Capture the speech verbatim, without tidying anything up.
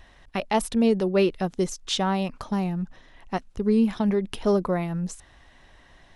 I estimated the weight of this giant clam at three hundred kilograms.